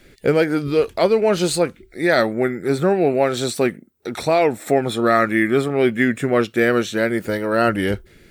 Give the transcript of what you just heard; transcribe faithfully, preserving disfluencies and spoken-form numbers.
And, like, the, the other one's just, like, yeah, when his normal one is just, like, a cloud forms around you. It doesn't really do too much damage to anything around you.